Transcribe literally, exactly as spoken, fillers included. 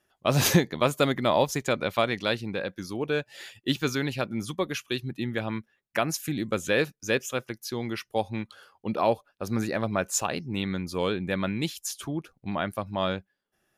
Was es, was es damit genau auf sich hat, erfahrt ihr gleich in der Episode. Ich persönlich hatte ein super Gespräch mit ihm. Wir haben ganz viel über Sel- Selbstreflexion gesprochen und auch, dass man sich einfach mal Zeit nehmen soll, in der man nichts tut, um einfach mal